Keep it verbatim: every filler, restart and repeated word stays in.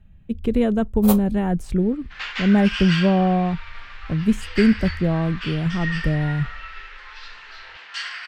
fick reda på mina rädslor. Jag märkte vad... Jag visste inte att jag hade